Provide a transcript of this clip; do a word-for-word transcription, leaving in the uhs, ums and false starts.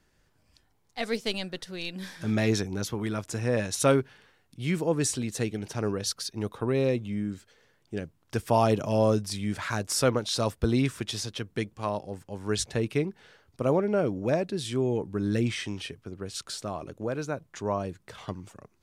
Everything in between. Amazing. That's what we love to hear. So you've obviously taken a ton of risks in your career. You've, you know, defied odds. You've had so much self-belief, which is such a big part of, of risk-taking. But I want to know, where does your relationship with risk start? Like, where does that drive come from?